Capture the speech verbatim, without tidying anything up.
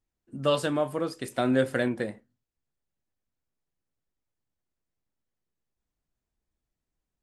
Dos semáforos que están de frente.